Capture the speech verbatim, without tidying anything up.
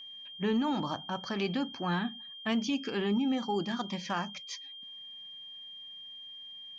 Le nombre après les deux points indique le numéro d'artefact.